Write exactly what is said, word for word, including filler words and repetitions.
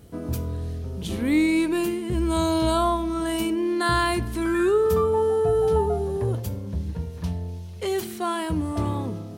Dreaming a lonely night through. If I am wrong,